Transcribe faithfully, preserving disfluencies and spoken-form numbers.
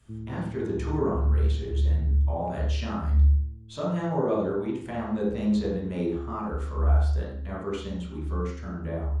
After the tour on races and all that shined, somehow or other we'd found that things had been made hotter for us than ever since we first turned out.